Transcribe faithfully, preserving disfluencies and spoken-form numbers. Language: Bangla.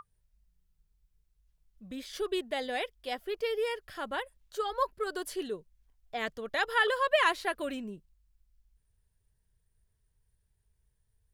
বিশ্ববিদ্যালয়ের ক্যাফেটেরিয়ার খাবার চমকপ্রদ ছিল। এতটা ভালো হবে আশা করিনি!